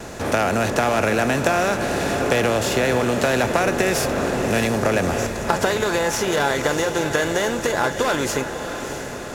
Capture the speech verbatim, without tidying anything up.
No estaba reglamentada, pero si hay voluntad de las partes, no hay ningún problema. Hasta ahí lo que decía el candidato intendente, actual viceintendente.